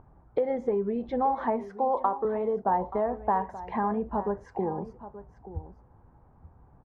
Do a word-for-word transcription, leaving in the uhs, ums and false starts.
It is a regional high school operated by Fairfax County Public Schools.